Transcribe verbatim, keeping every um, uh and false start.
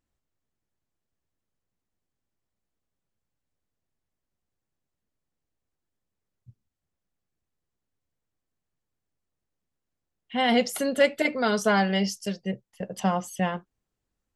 He, hepsini tek tek mi özelleştirdi t- tavsiyen?